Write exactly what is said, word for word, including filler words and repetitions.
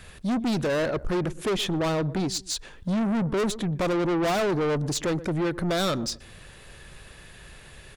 You be there, a prey to fish and wild beasts, you who boasted but a little while ago of the strength of your commands.